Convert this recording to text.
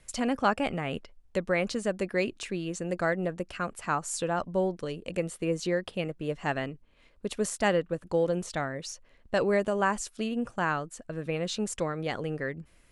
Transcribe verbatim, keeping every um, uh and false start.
It's ten o'clock at night. The branches of the great trees in the garden of the Count's house stood out boldly against the azure canopy of heaven, which was studded with golden stars, but where the last fleeting clouds of a vanishing storm yet lingered.